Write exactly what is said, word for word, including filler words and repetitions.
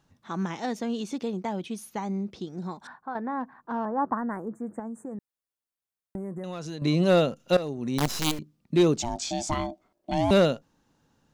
好，买二送一，一次给你带回去三瓶哈。好，那呃要打哪一支专线？电话是零二二五零七六九七三零二